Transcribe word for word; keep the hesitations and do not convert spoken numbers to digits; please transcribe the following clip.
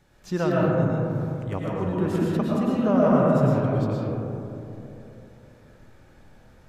찌라는 데는 옆구리를 슬쩍 찌른다는 뜻을 가지고 있어요.